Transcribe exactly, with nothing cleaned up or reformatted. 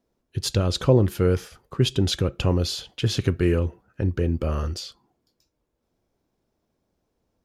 It stars Colin Firth, Kristen Scott Thomas, Jessica Biel, and Ben Barnes.